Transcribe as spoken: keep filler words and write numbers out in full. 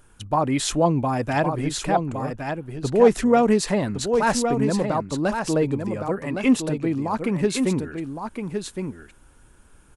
His body swung by that of his captor. The boy threw out his hands, clasping them about the left leg of the other, and instantly locking his fingers.